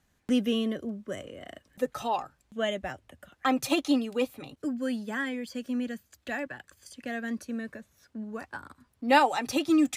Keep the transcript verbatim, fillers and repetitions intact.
Leaving where? The car. What about the car? I'm taking you with me. Well, yeah, you're taking me to Starbucks to get a venti mocha swirl. No, I'm taking you